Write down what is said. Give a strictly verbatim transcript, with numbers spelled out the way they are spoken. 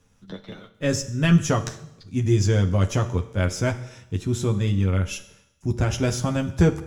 Ez nem csak idézőjelben a csakot persze, egy huszonnégy órás futás lesz, hanem több